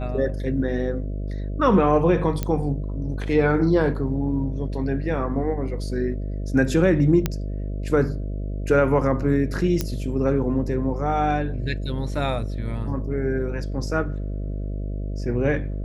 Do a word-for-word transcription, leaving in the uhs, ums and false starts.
Peut-être elle-même. Non, mais en vrai, quand, quand vous, vous créez un lien et que vous vous entendez bien à un moment, genre c'est c'est naturel, limite, tu vas, tu vas la voir un peu triste, tu voudras lui remonter le moral, Exactement ça, tu vois. un peu responsable, c'est vrai.